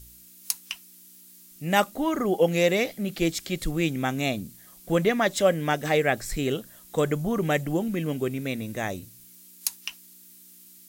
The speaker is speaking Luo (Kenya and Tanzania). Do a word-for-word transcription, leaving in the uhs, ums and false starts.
Nakuru ong'ere nikech kit winy mang'eny, kuonde machon mag Hyrax Hill kod bur maduong' miluongo ni Menengai.